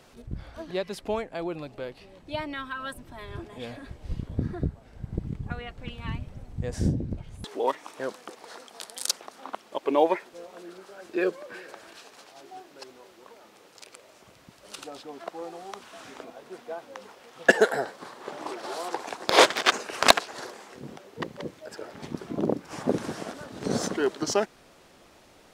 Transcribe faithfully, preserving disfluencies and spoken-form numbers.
Yeah, at this point, I wouldn't look back. Yeah, no, I wasn't planning on that. Yeah. Are we up pretty high? Yes. Yes. Floor? Yep. Up and over? Yep. You guys go exploring over? I just got here. Let's go. Straight up to the side.